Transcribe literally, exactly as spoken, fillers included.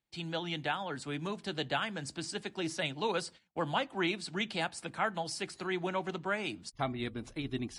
million dollars. We move to the Diamond, specifically Saint Louis, where Mike Reeves recaps the Cardinals' six three win over the Braves. Tommy Edmonds, eighth inning